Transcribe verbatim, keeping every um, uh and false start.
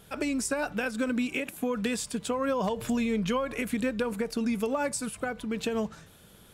That being said, that's going to be it for this tutorial. Hopefully you enjoyed. If you did, don't forget to leave a like, subscribe to my channel.